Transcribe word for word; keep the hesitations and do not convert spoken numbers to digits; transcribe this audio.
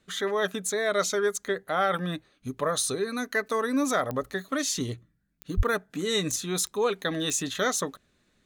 бывшего офицера советской армии, и про сына, который на заработках в России, и про пенсию, сколько мне сейчас ук...